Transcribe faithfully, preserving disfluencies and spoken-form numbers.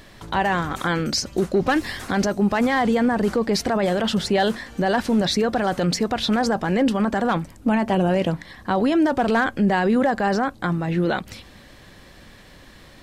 ara ens ocupen. Ens acompanya Ariadna Rico, que és treballadora social de la Fundació per a l'Atenció a Persones Dependents. Bona tarda. Bona tarda, Vero. Avui hem de parlar de viure a casa amb ajuda.